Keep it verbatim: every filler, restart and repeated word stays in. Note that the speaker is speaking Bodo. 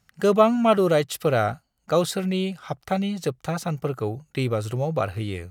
गोबां मादुराइट्सफोरा गावसोरनि हाब्थानि जोबथा सानफोरखौ दैबाज्रुमाव बारहोयो।